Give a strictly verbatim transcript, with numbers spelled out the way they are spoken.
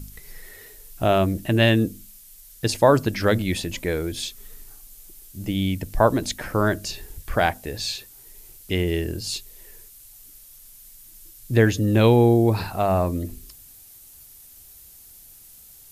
Um, and then as far as the drug usage goes, the department's current practice is there's no um,